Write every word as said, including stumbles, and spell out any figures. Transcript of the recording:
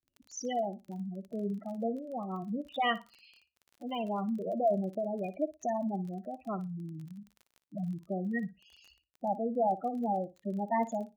Sure, bạn hãy tìm câu đúng và viết ra. Cái này là bữa đề mà tôi đã giải thích cho mình những cái phần bài học rồi ha. Và bây giờ câu một thì người ta sẽ